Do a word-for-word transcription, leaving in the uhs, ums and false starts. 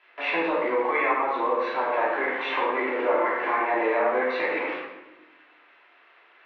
Of Yokoyama's works are accurate storyteller but find an elaborate setting.